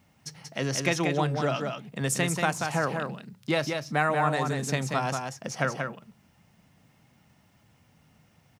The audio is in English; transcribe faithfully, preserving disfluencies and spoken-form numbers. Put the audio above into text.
as a as Schedule, Schedule one, one drug, drug in the same, in the same class, class as heroin. heroin. Yes, yes marijuana, marijuana is in the same, same class, class as heroin. As heroin.